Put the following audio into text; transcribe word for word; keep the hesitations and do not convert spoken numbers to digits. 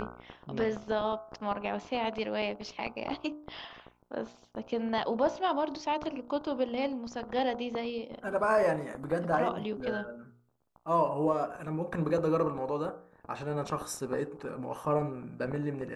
بالظبط، مرجع وساعة دي رواية مش حاجة يعني. بس لكن وبسمع برضو ساعات الكتب اللي هي المسجلة دي زي انا بقى يعني بجد عايز. اقرأ لي وكده. اه هو انا ممكن بجد اجرب الموضوع ده، عشان انا شخص بقيت مؤخرا بمل من